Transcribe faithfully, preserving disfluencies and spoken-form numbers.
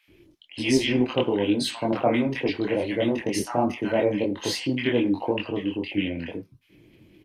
Gli sviluppatori sono talmente geograficamente distanti da rendere impossibile l'incontro di tutti i membri.